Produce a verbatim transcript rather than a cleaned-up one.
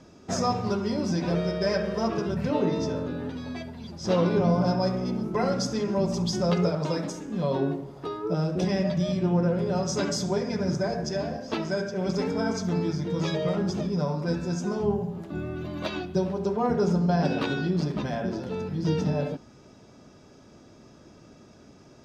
Something the music, I mean, they have nothing to do with each other. So, you know, and like even Bernstein wrote some stuff that was like, you know, uh, Candide or whatever, you know, it's like swinging. Is that jazz? Is that, or is it classical music? Because Bernstein, you know, there's, there's no, the, the word doesn't matter, the music matters. The music's half.